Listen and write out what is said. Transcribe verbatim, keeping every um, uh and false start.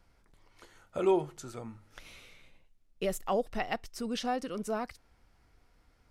Hallo zusammen. Er ist auch per App zugeschaltet und sagt: